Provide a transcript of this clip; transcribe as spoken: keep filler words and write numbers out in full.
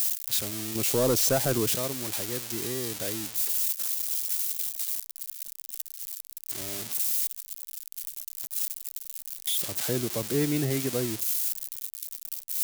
عشان مشوار الساحل وشرم والحاجات دي ايه بعيد. اه طب حلو، طب ايه مين هيجي طيب؟